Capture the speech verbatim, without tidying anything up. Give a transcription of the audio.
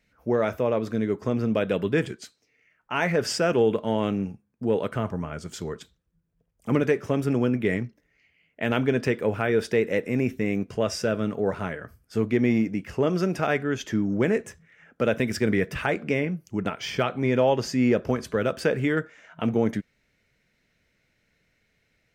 where I thought I was going to go Clemson by double digits. I have settled on, well, a compromise of sorts. I'm going to take Clemson to win the game, and I'm going to take Ohio State at anything plus seven or higher. So give me the Clemson Tigers to win it, but I think it's going to be a tight game. Would not shock me at all to see a point spread upset here. I'm going to